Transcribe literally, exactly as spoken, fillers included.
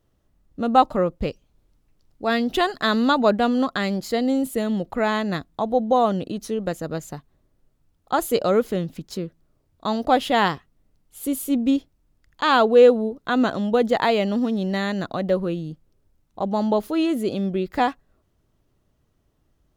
meba korope. Wantwɛn amma bɔdɔm no ankyerɛ ne nsɛm mu koraa na ɔbobɔɔ no itiri basabasa. Ɔse ɔrefa mfikyir. Ɔnkɔhwɛ a, sisi bi a weewu ama mbogya ayɛ no ho nyinaa na ɔda hɔ yi. Ɔbɔmmɔfo yi dze mbirika